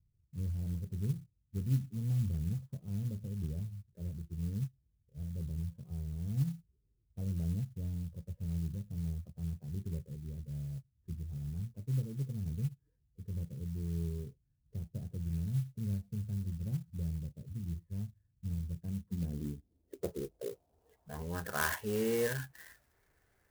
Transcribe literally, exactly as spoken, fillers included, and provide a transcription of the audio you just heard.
Ya, halaman ketujuh. Jadi memang banyak soalnya Bapak Ibu ya. Kita lihat di sini ya, ada banyak soalnya. Paling banyak yang profesional juga sama yang pertama tadi itu Bapak Ibu ada tujuh halaman. Tapi Bapak Ibu tenang aja. Jika Bapak Ibu capek atau gimana, tinggal simpan di draft dan Bapak Ibu bisa mengerjakan kembali seperti itu. Nah, yang terakhir